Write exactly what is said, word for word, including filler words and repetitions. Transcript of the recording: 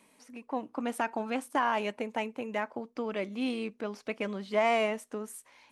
conseguir com- começar a conversar, ia tentar entender a cultura ali pelos pequenos gestos.